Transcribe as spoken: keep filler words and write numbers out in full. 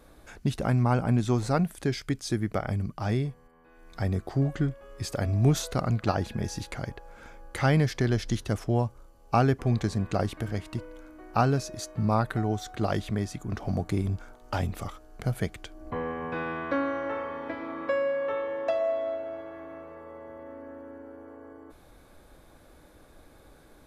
Nicht einmal eine so sanfte Spitze wie bei einem Ei, eine Kugel, ist ein Muster an Gleichmäßigkeit. Keine Stelle sticht hervor, alle Punkte sind gleichberechtigt, alles ist makellos, gleichmäßig und homogen, einfach perfekt.